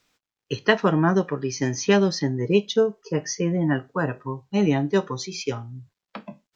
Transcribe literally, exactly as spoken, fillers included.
Está formado por licenciados en Derecho que acceden al cuerpo mediante oposición.